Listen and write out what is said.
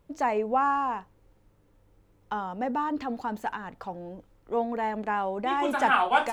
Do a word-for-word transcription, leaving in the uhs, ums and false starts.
ใจว่าแม่บ้านทำความสะอาดของโรงแรมเราได้จัด